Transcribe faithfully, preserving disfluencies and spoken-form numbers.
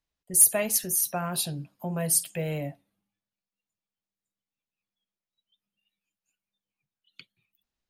The space was spartan, almost bare.